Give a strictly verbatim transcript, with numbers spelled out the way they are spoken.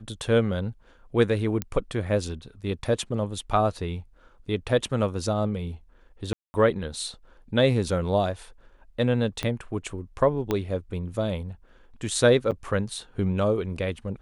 determine whether he would put to hazard the attachment of his party, the attachment of his army, his greatness, nay his own life, in an attempt which would probably have been vain, to save a prince whom no engagement